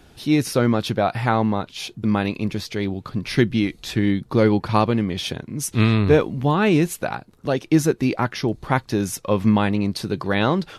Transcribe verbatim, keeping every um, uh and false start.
hear so much about how much the mining industry will contribute to global carbon emissions. Mm. But why is that? Like, is it the actual practice of mining into the ground,